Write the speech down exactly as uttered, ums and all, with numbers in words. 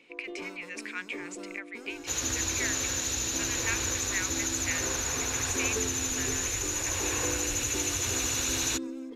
continue this contrast to every detail of their characters, but enough has now been said, and the same letter is